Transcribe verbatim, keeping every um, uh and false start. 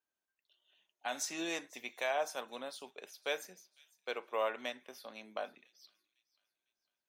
Han sido identificadas algunas subespecies, pero probablemente son inválidas.